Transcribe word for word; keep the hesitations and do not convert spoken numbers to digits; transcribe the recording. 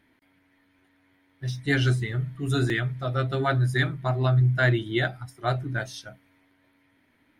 Ӗҫтешӗсем, тусӗсем тата тӑванӗсем парламентарие асра тытаҫҫӗ.